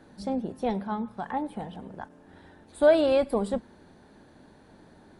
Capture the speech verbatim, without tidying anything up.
身体健康和安全什么的，所以总是